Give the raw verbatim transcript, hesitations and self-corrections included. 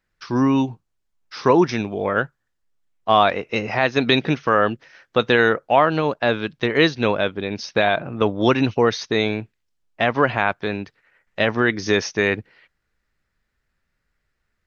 true Trojan War. Uh, it, it hasn't been confirmed, but there are no ev there is no evidence that the wooden horse thing ever happened, ever existed.